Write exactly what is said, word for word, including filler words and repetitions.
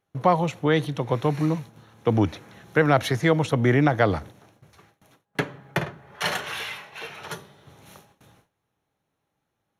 Ο πάχος που έχει το κοτόπουλο, το μπούτι. Πρέπει να ψηθεί όμως τον πυρήνα καλά.